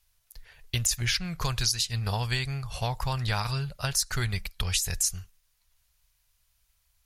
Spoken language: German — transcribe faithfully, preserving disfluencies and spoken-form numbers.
Inzwischen konnte sich in Norwegen Håkon Jarl als König durchsetzen.